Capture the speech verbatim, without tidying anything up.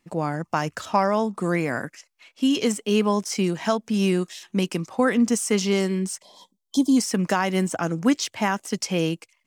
Jaguar by Carl Greer. He is able to help you make important decisions, give you some guidance on which path to take,